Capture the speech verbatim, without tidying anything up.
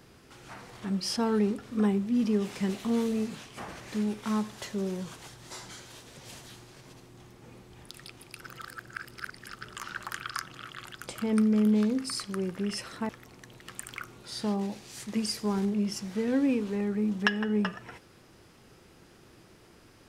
I'm sorry, my video can only do up to ten minutes with this high. So this one is very, very, very